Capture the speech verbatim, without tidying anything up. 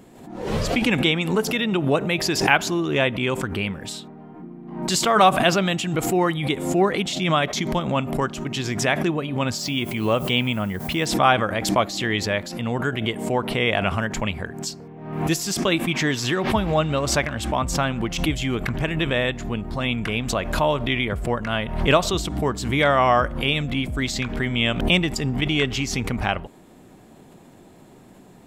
Speaking of gaming, let's get into what makes this absolutely ideal for gamers. To start off, as I mentioned before, you get four H D M I two point one ports, which is exactly what you want to see if you love gaming on your P S five or Xbox Series X in order to get four K at one hundred twenty hertz. This display features zero point one millisecond response time, which gives you a competitive edge when playing games like Call of Duty or Fortnite. It also supports V R R, A M D FreeSync Premium, and it's NVIDIA G-Sync compatible.